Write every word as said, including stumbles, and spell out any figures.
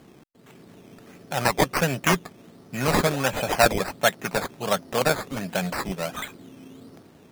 En aquest sentit, no són necessàries pràctiques correctores intensives.